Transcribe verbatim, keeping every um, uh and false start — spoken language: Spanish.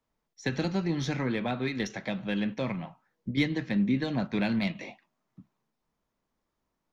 Se trata de un cerro elevado y destacado del entorno, bien defendido naturalmente.